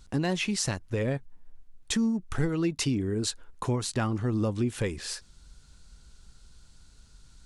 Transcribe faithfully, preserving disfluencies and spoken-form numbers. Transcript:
and as she sat there, two pearly tears coursed down her lovely face.